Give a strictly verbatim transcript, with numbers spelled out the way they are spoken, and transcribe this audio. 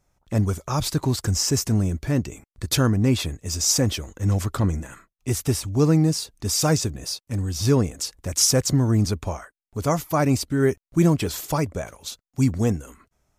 And with obstacles consistently impending, determination is essential in overcoming them. It's this willingness, decisiveness, and resilience that sets Marines apart. With our fighting spirit, we don't just fight battles, we win them.